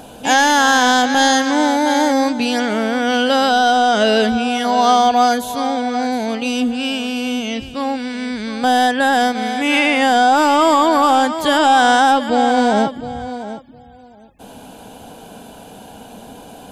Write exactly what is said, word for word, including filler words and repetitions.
آمنوا بالله ورسوله ثم لم يرتابوا